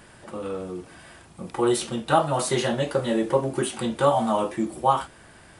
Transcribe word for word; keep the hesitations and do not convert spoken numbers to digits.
Euh, pour les sprinters, mais on ne sait jamais, comme il n'y avait pas beaucoup de sprinters, on aurait pu croire